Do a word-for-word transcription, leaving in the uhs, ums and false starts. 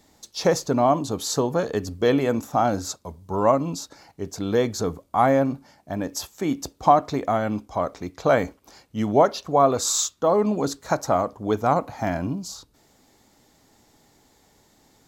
chest and arms of silver, its belly and thighs of bronze, its legs of iron, and its feet partly iron, partly clay. You watched while a stone was cut out without hands,